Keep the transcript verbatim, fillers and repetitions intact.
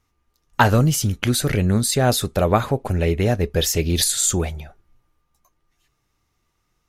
Adonis incluso renuncia a su trabajo con la idea de perseguir su sueño.